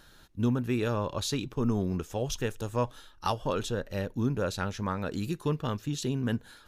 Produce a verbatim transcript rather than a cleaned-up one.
Nu er man ved at, at se på nogle forskrifter for afholdelse af udendørs arrangementer, ikke kun på amfiscenen, men